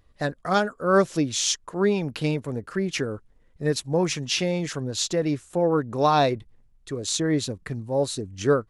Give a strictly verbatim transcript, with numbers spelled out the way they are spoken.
An unearthly scream came from the creature, and its motion changed from a steady forward glide to a series of convulsive jerks.